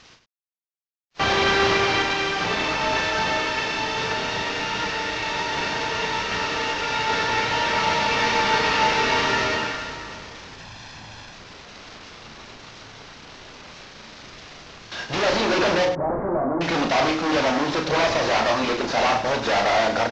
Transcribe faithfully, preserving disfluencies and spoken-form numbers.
के मुताबिक या मामूल से थोड़ा सा ज्यादा हूँ, लेकिन सैलाब बहुत ज्यादा है। घर